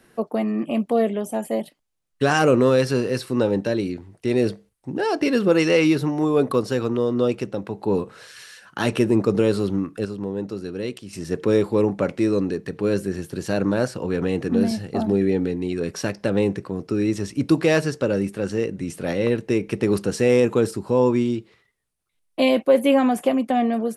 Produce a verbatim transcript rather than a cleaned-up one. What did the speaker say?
poco en, en poderlos hacer. Claro, no, eso es, es fundamental y tienes, no, tienes buena idea y es un muy buen consejo. No, no hay que tampoco, hay que encontrar esos, esos momentos de break y si se puede jugar un partido donde te puedas desestresar más, obviamente, ¿no? Es, es Mejor. muy bienvenido, exactamente como tú dices. ¿Y tú qué haces para distrace- distraerte? ¿Qué te gusta hacer? ¿Cuál es tu hobby? Eh, pues digamos que a mí también me gusta